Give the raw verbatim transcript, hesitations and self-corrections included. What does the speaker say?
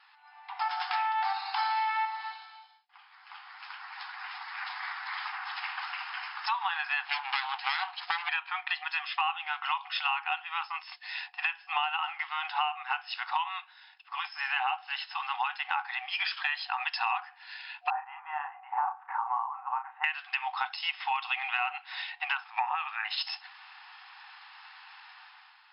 So, meine sehr verehrten Damen und Herren, ich fange wieder pünktlich mit dem Schwabinger Glockenschlag an, wie wir es uns die letzten Male angewöhnt haben. Herzlich willkommen. Ich begrüße Sie sehr herzlich zu unserem heutigen Akademiegespräch am Mittag, bei dem wir in die Herzkammer unserer gefährdeten Demokratie vordringen werden, in das Wahlrecht.